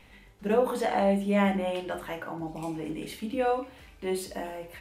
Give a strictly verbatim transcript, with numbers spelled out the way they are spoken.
Drogen ze uit? Ja, nee. En dat ga ik allemaal behandelen in deze video. Dus uh, ik